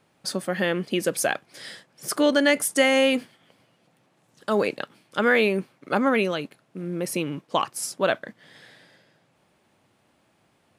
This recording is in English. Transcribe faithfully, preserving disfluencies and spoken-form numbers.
So for him, he's upset. School the next day. Oh wait, no. I'm already, I'm already like missing plots. Whatever.